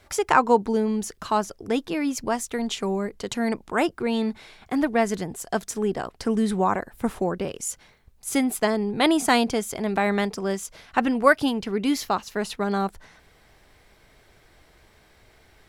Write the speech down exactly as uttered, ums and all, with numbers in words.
Toxic algal blooms cause Lake Erie's western shore to turn bright green and the residents of Toledo to lose water for four days. Since then, many scientists and environmentalists have been working to reduce phosphorus runoff.